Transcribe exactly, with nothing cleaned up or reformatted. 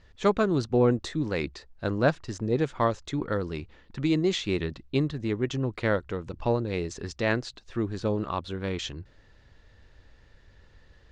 Chopin was born too late and left his native hearth too early to be initiated into the original character of the Polonaise as danced through his own observation.